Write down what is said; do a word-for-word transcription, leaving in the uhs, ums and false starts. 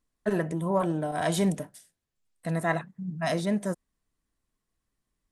المجلد اللي هو الأجندة، كانت على حسب أجندة.